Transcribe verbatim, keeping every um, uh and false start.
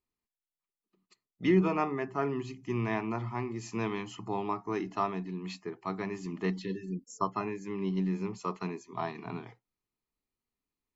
Bir dönem metal müzik dinleyenler hangisine mensup olmakla itham edilmiştir? Paganizm, deccalizm, satanizm, nihilizm, satanizm. Aynen öyle.